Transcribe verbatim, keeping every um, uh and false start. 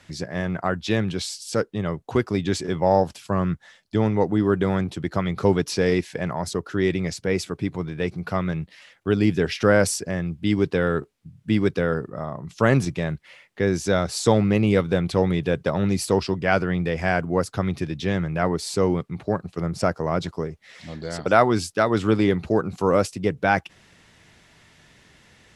And our gym just, you know, quickly just evolved from doing what we were doing to becoming COVID safe, and also creating a space for people that they can come and relieve their stress and be with their, be with their um, friends again. Cause uh, so many of them told me that the only social gathering they had was coming to the gym. And that was so important for them psychologically. No doubt. So that was, that was really important for us to get back